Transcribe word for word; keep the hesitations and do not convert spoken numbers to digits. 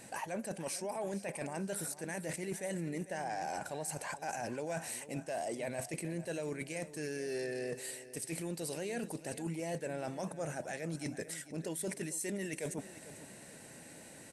الاحلام كانت مشروعه وانت كان عندك اقتناع داخلي فعلا ان انت خلاص هتحققها، اللي هو انت يعني افتكر ان انت لو رجعت آه، تفتكر وانت صغير كنت هتقول يا ده انا لما اكبر هبقى غني جدا، وانت وصلت للسن اللي كان في